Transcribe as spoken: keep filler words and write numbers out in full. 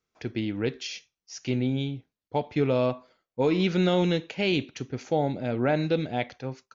to be rich, skinny, popular, or even own a cape to perform a random act of